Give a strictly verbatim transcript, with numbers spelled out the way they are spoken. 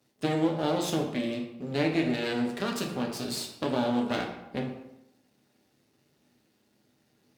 there will also be negative consequences of all of that. And